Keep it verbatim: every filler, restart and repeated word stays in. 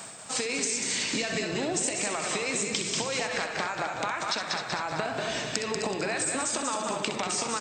fez e a denúncia que ela fez e que foi acatada, a parte acatada pelo Congresso Nacional, porque passou na